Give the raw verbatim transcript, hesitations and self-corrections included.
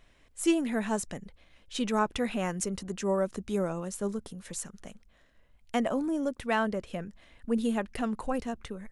Seeing her husband, she dropped her hands into the drawer of the bureau as though looking for something, and only looked round at him when he had come quite up to her.